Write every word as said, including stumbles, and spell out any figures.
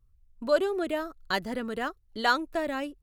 Baramura, Atharamura, Longtharai